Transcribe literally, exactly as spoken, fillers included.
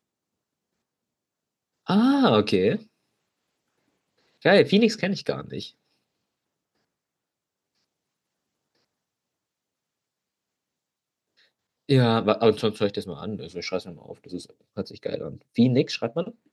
Ah, okay. Geil, Phoenix kenne ich gar nicht. Ja, wa und sonst höre ich das mal an. Also, ich schreibe es mir mal auf. Das ist hört sich geil an. Phoenix schreibt man?